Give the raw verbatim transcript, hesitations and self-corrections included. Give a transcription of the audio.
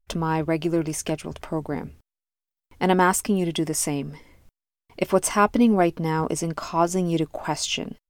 to my regularly scheduled program. And I'm asking you to do the same. If what's happening right now isn't causing you to question